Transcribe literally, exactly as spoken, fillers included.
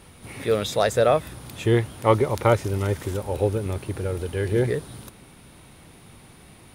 If you want to slice that off? Sure. I'll, get, I'll pass you the knife because I'll hold it and I'll keep it out of the dirt here. Good.